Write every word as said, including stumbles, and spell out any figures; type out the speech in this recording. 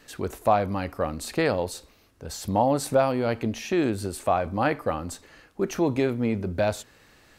With five micron scales, the smallest value I can choose is five microns, which will give me the best.